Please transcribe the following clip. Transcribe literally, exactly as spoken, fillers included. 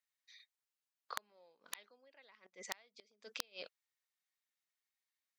como algo muy relajante, ¿sabes? Yo siento que